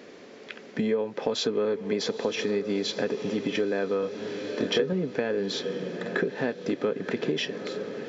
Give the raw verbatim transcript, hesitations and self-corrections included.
Beyond possible missed opportunities at the individual level, the gender imbalance could have deeper implications.